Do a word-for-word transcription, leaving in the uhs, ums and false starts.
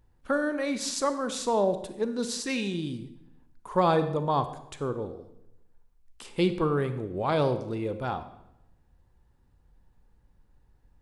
"Turn a somersault in the sea," cried the Mock Turtle, capering wildly about.